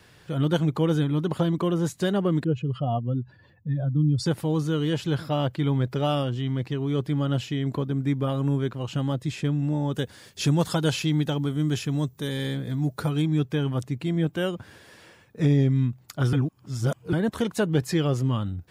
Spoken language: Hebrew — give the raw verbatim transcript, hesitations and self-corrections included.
אני לא יודע איך לקרוא לזה, לא יודע בכלל אם לקרוא לזה סצנה במקרה שלך, אבל אדון יוסף עוזר, יש לך קילומטראז' עם היכרויות עם אנשים, קודם דיברנו וכבר שמעתי שמות, שמות חדשים מתערבבים בשמות אה, מוכרים יותר, ותיקים יותר. אה, אז אולי נתחיל קצת בציר הזמן.